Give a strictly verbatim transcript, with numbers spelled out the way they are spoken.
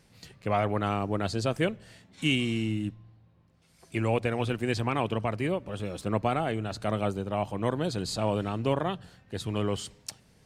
que va a dar buena, buena sensación. Y, y luego tenemos el fin de semana otro partido, por eso este no para, hay unas cargas de trabajo enormes, el sábado en Andorra, que es uno de los